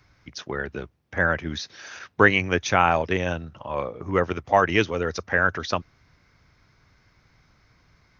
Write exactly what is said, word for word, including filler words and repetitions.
where the parent who's bringing the child in, uh, whoever the party is, whether it's a parent or some